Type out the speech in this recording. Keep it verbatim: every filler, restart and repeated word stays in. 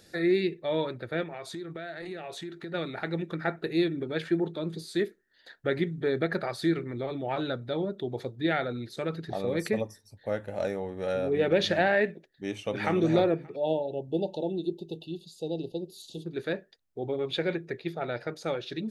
ايه اه انت فاهم، عصير بقى، اي عصير كده ولا حاجه، ممكن حتى ايه ما بيبقاش فيه برتقال في الصيف، بجيب باكت عصير من اللي هو المعلب دوت، وبفضيه على سلطه على الفواكه. سلطة الفواكه، أيوة، بيبقى ويا باشا بي... قاعد، بيشرب الحمد لله منها. رب اه ربنا كرمني، جبت تكييف السنه اللي فاتت، الصيف اللي فات، وببقى مشغل التكييف على خمسة وعشرين